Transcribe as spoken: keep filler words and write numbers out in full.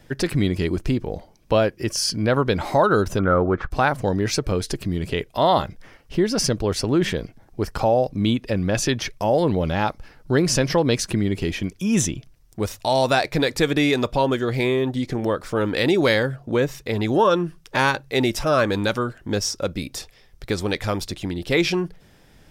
to communicate with people, but it's never been harder to know which platform you're supposed to communicate on. Here's a simpler solution. With Call, Meet, and Message all in one app, RingCentral makes communication easy. With all that connectivity in the palm of your hand, you can work from anywhere with anyone at any time and never miss a beat. Because when it comes to communication,